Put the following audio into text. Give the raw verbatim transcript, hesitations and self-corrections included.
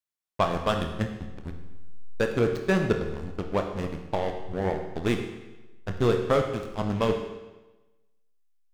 by abundant instances, that to extend the bounds of what may be called moral belief until it approaches on the most